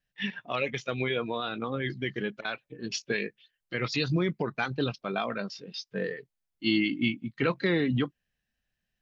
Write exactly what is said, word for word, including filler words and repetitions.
ahora que está muy de moda, ¿no? De- Decretar, este, pero sí es muy importante las palabras, este, y, y- y creo que yo